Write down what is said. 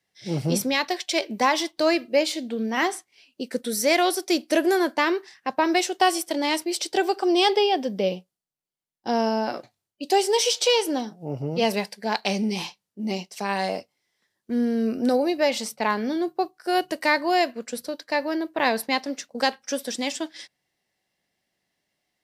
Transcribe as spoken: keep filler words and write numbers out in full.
Uh-huh. И смятах, че даже той беше до нас и като взе розата и тръгна натам, а Пам беше от тази страна. Аз мисля, че тръгва към нея да я даде. А, и той изведнъж изчезна. Uh-huh. И аз бях тогава, е, не, не, това е... М- много ми беше странно, но пък а, така го е почувствал, така го е направил. Смятам, че когато почувстваш нещо,